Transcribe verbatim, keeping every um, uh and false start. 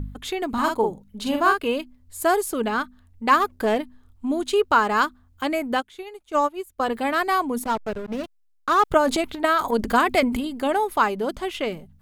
દક્ષિણ ભાગો જેવા કે સરસુના, ડાકઘર, મુચીપારા અને દક્ષિણ ચોવીસ પરગણાના મુસાફરોને આ પ્રોજેક્ટના ઉદ્ઘાટનથી ઘણો ફાયદો થશે.